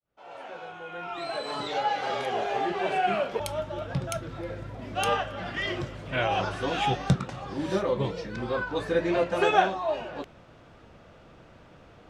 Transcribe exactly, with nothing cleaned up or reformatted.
Evo. Udar odličan, udar po sredina telefona.